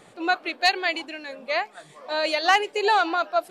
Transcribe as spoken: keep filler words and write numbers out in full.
ತುಂಬಾ ಪ್ರಿಪೇರ್ ಮಾಡಿದ್ರು ನನಗೆ ಎಲ್ಲ ರೀತಿಲೂ ಅಮ್ಮ ಅಪ್ಪ